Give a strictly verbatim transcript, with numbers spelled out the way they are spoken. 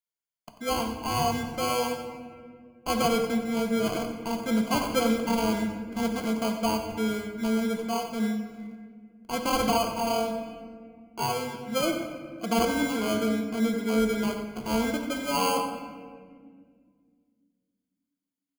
Yeah, um, so I got it into the idea after the question, um, kind of put myself back to my younger self, and I thought about how I wrote about it in the world, and I was worried enough trying to figure out